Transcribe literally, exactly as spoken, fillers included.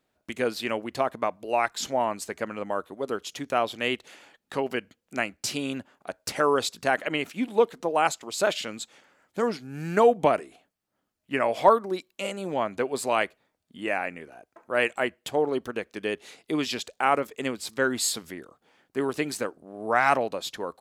because, you know, we talk about black swans that come into the market, whether it's two thousand eight, COVID nineteen, a terrorist attack. I mean, if you look at the last recessions, there was nobody, you know, hardly anyone that was like, yeah, I knew that, right? I totally predicted it. It was just out of, and it was very severe. They were things that rattled us to our